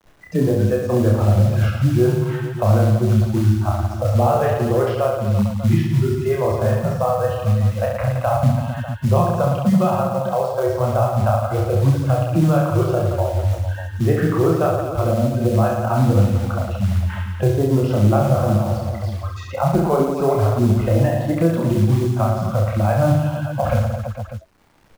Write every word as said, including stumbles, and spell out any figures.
in der Besetzung der Parlamentsstühle, vor allem für des Bundestages. Das Wahlrecht in Deutschland, ein gemischtes System aus Verhältniswahlrecht und den Direktkandidaten, sorgt samt Überhang- und Ausgleichsmandaten dafür, dass der Bundestag immer größer geworden ist. Sehr viel größer als das Parlament in den meisten anderen Demokratien. Deswegen wird schon lange nach einem Ausweg gesucht. Die Ampelkoalition hat nun Pläne entwickelt, um den Bundestag zu verkleinern. Auch das